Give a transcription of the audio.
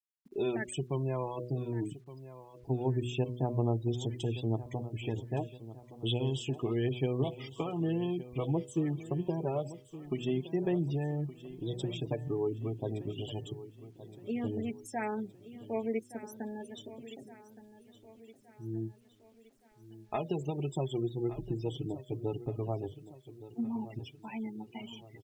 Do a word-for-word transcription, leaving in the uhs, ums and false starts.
tak. przypomniało o tym w połowie sierpnia, bo nawet jeszcze wcześniej, na początku sierpnia, że szykuje się rok szkolny, promocje już są teraz, później ich nie będzie. I rzeczywiście tak było i były tanie duże rzeczy. I od lipca, w połowie lipca dostanę zeszyt uprzednio. Hmm. Ale to jest dobry czas, żeby sobie kupić zeszyt na przykład do reperowania. No, to jest fajne, no weź.